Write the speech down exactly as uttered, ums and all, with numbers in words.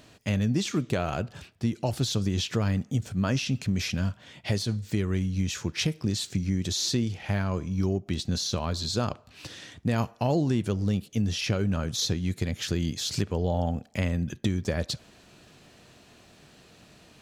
And in this regard, the Office of the Australian Information Commissioner has a very useful checklist for you to see how your business sizes up. Now, I'll leave a link in the show notes so you can actually slip along and do that.